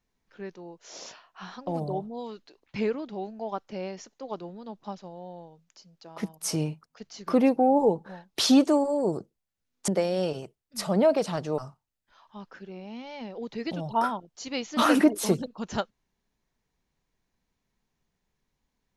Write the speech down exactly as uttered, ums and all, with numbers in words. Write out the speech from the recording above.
그래도 아, 한국은 어, 너무 배로 더운 것 같아. 습도가 너무 높아서 진짜. 그치. 그치, 그치. 그리고 어, 비도 근데 응. 저녁에 자주 와. 아, 그래? 오, 되게 어, 그, 좋다. 집에 있을 때도 그치. 오는 거잖아.